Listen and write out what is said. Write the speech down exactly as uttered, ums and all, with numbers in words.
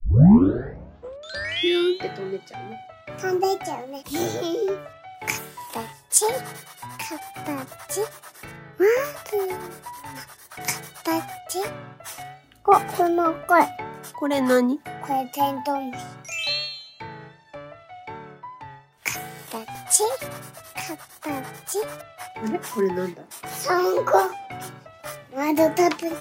ピューンって飛んでっちゃうね。飛んでっちゃうね。形、形、まず、形。あ、この赤い。これ何？これテントウムシ。形、形。あれ？これなんだ？三個。窓立て。